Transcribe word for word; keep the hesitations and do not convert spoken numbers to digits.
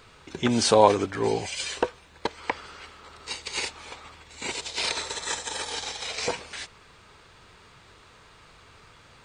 inside of the drawer.